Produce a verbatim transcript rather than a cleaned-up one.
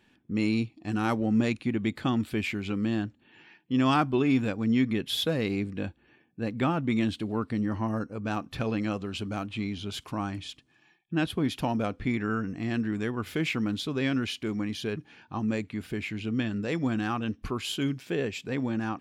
me, and I will make you to become fishers of men. You know, I believe that when you get saved, uh, that God begins to work in your heart about telling others about Jesus Christ. And that's what he's talking about. Peter and Andrew, they were fishermen, so they understood when he said, I'll make you fishers of men. They went out and pursued fish. They went out